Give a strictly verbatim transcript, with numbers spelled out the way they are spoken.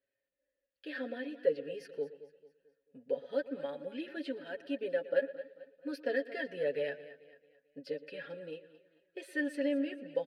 کہ ہماری تجویز کو بہت معمولی وجوہات کی بنا پر مسترد کر دیا گیا، جبکہ ہم نے اس سلسلے میں